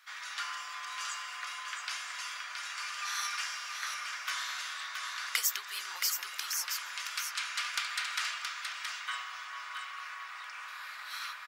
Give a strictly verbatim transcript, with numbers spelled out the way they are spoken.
Que estuvimos juntos.